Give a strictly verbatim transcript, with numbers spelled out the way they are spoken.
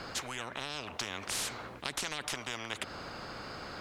We are all dense. I cannot condemn Nick.